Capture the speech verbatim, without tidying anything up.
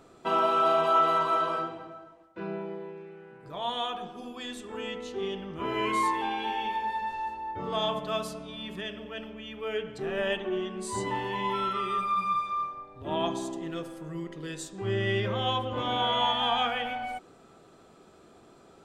God, who is rich in mercy, loved us even when we were dead in sin, lost in a fruitless way of life.